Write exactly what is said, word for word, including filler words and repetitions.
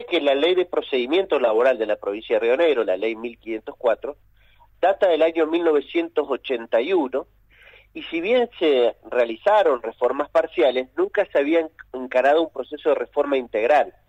que la ley de procedimiento laboral de la provincia de Río Negro, la ley mil quinientos cuatro, data del año mil novecientos ochenta y uno, y si bien se realizaron reformas parciales, nunca se había encarado un proceso de reforma integral.